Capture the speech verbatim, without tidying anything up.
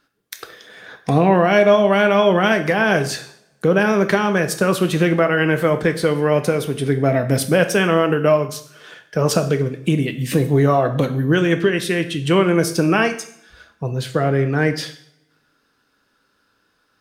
All right, all right, all right, guys. Go down in the comments. Tell us what you think about our N F L picks overall. Tell us what you think about our best bets and our underdogs. Tell us how big of an idiot you think we are. But we really appreciate you joining us tonight on this Friday night.